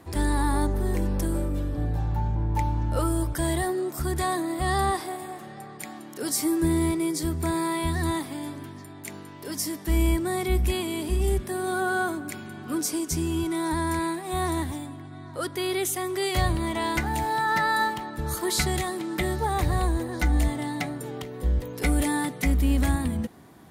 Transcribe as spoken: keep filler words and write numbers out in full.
ताब तू ओ करम खुदाया है, तुझ मैंने जो पाया है, तुझ पे मर के ही तो मुझे जीना आया है। ओ तेरे संग यारा खुश रंग बहारा, तू रात दीवानी।